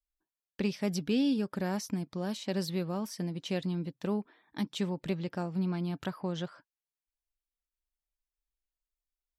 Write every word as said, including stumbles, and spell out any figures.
При ходьбе ее красный плащ развивался на вечернем ветру, отчего привлекал внимание прохожих.